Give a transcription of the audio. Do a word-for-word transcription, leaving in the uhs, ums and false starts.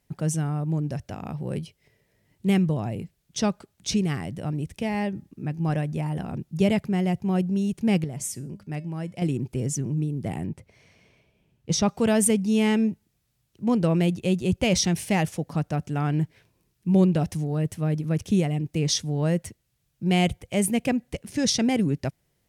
az a mondata, hogy nem baj, csak csináld, amit kell, meg maradjál a gyerek mellett, majd mi itt meg leszünk, meg majd elintézünk mindent. És akkor az egy ilyen, mondom, egy, egy, egy teljesen felfoghatatlan mondat volt, vagy, vagy kijelentés volt, mert ez nekem föl sem merült a